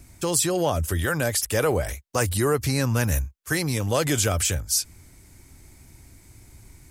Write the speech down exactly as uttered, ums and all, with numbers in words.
Tools you'll want for your next getaway, like European linen, premium luggage options,